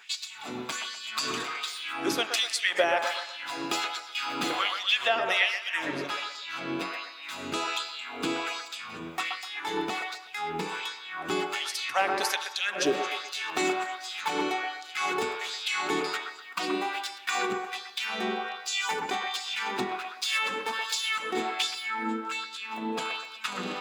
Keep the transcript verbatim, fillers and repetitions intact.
This one takes me back to when we lived out in the avenues. We used to practice in the dungeon.